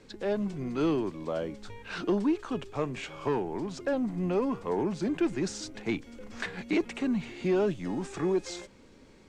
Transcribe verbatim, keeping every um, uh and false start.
and no light. We could punch holes and no holes into this tape. It can hear you through its